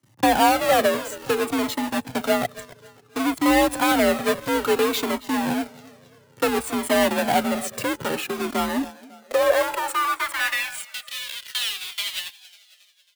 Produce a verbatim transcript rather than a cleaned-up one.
By all the others, he was mentioned with regret. His merits honored with due gradation of humor. For the sincerity of Edmund's too partial regard, they were unconsidered.